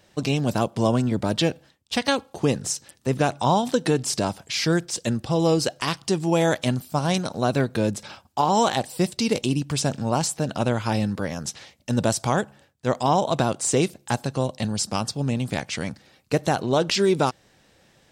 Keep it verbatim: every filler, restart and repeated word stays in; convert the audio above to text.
game without blowing your budget? Check out Quince. They've got all the good stuff, shirts and polos, activewear, and fine leather goods, all at fifty to eighty percent less than other high-end brands. And the best part? They're all about safe, ethical, and responsible manufacturing. Get that luxury vibe.